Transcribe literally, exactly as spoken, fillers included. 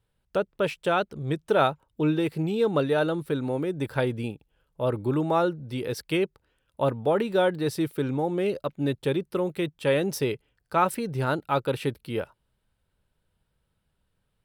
तत्पश्चात मित्रा उल्लेखनीय मलयालम फिल्मों में दिखाई दीं और गुलुमाल द एस्केप और बॉडीगार्ड जैसी फिल्मों में अपने चरित्रों के चयन से काफी ध्यान आकर्षित किया।